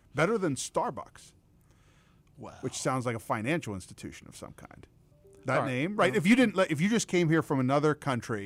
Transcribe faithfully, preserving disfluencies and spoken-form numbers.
Better than Starbucks. Wow. Which sounds like a financial institution of some kind. That right. name, right? Um, if you didn't, if you just came here from another country